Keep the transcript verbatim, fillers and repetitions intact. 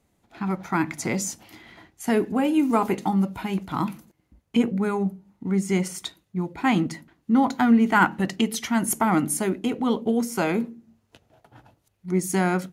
have a practice. So where you rub it on the paper, it will resist your paint. Not only that, but it's transparent, so it will also reserve